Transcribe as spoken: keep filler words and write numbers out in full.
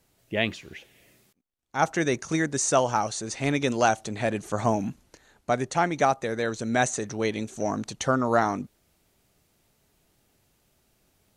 gangsters. After they cleared the cell houses, Hannigan left and headed for home. By the time he got there, there was a message waiting for him to turn around.